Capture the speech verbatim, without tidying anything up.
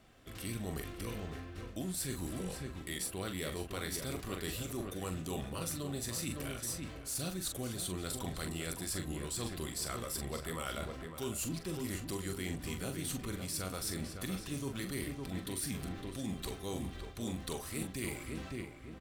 En cualquier momento, un seguro es tu aliado para estar protegido cuando más lo necesitas. ¿Sabes cuáles son las compañías de seguros autorizadas en Guatemala? Consulta el directorio de entidades supervisadas en doble u doble u doble u punto cid punto gov punto gt.